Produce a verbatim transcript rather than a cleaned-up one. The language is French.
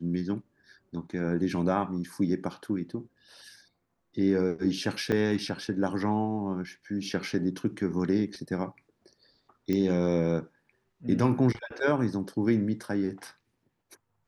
une maison. Donc euh, les gendarmes, ils fouillaient partout et tout. Et euh, ils cherchaient, ils cherchaient de l'argent, euh, je sais plus, ils cherchaient des trucs volés, et cetera. Et, euh, et dans le congélateur, ils ont trouvé une mitraillette.